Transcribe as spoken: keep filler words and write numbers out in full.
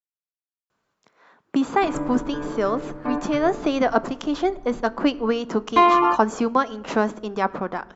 Besides boosting sales, retailers say the application is a quick way to gauge consumer interest in their products.